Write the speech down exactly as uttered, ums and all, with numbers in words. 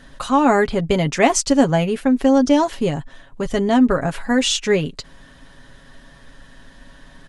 card had been addressed to the lady from Philadelphia with a number of Hurst Street.